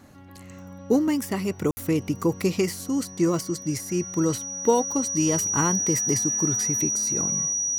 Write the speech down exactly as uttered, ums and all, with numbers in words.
Un mensaje profético que Jesús dio a sus discípulos pocos días antes de su crucifixión.